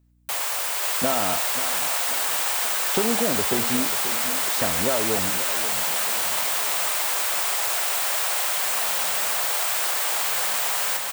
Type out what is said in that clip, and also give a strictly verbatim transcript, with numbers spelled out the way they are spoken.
那中共的飞机想要用